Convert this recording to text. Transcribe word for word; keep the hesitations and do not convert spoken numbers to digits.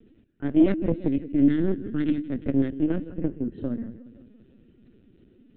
Había preseleccionado varias alternativas propulsoras.